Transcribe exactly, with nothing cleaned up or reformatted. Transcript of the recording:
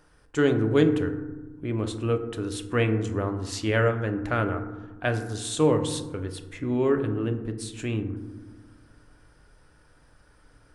During the winter, we must look to the springs round the Sierra Ventana as the source of its pure and limpid stream.